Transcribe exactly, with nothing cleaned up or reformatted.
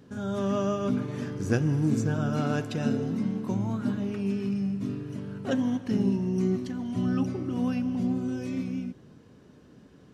Dần già chẳng có hay, ân tình trong lúc đôi mươi.